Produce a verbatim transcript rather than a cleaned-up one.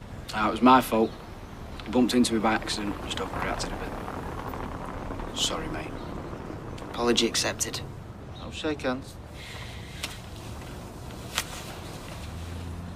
Oh, it was my fault. He bumped into me by accident. Just overreacted a bit. Sorry, mate. Apology accepted. I'll shake hands.